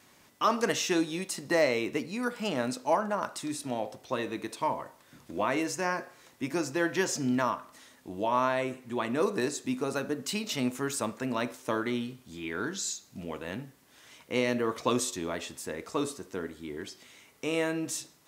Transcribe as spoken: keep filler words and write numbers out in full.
I'm going to show you today that your hands are not too small to play the guitar. Why is that? Because they're just not. Why do I know this? Because I've been teaching for something like thirty years, more than, and or close to, I should say, close to thirty years. And